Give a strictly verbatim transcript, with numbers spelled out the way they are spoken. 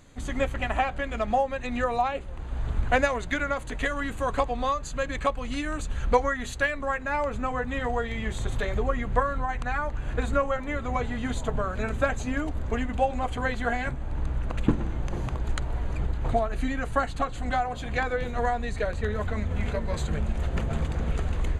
significant happened in a moment in your life, and that was good enough to carry you for a couple months, maybe a couple years, but where you stand right now is nowhere near where you used to stand. The way you burn right now is nowhere near the way you used to burn. And if that's you, would you be bold enough to raise your hand? Come on, if you need a fresh touch from God, I want you to gather in around these guys. Here, y'all come, you come close to me.